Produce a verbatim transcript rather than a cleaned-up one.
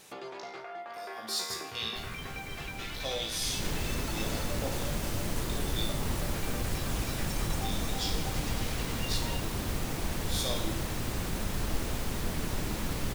I'm sitting here because we have a problem with the issue. So